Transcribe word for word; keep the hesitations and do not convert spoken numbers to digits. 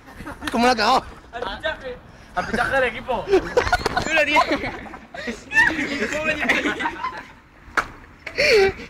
¿Cómo la acabó? Al fichaje. Al fichaje del equipo. Tú lo tienes.